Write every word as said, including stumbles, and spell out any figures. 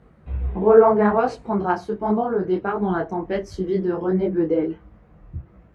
Roland Garros prendra cependant le départ dans la tempête suivi de René Bedel.